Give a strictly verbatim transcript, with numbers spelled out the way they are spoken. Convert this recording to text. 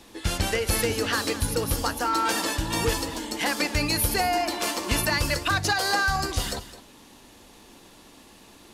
They say you have it so spot on with everything you say. You sang the Pacha Lounge.